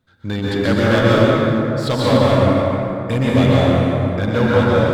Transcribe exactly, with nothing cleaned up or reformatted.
Named everybody, somebody, anybody, and nobody.